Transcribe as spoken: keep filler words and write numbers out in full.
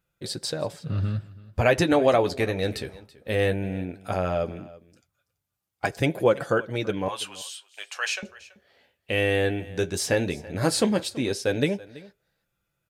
itself, mm-hmm. but I didn't know what I was getting into. And um, I think what hurt me the most was nutrition and the descending. Not so much the ascending,